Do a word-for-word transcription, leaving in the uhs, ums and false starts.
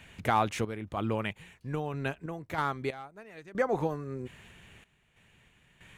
calcio per il pallone non, non cambia. Daniele, ti abbiamo con